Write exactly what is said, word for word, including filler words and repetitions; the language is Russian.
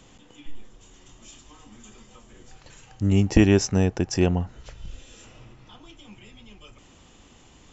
неинтересная эта тема